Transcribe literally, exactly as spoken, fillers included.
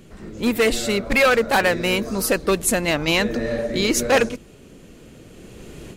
investir prioritariamente no setor de saneamento e espero que